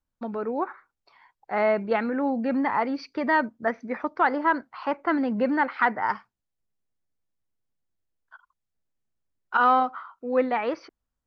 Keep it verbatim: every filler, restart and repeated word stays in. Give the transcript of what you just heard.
ما بروح آه بيعملوا جبنة قريش كده، بس بيحطوا عليها حتة من الجبنة الحادقة. اه، والعيش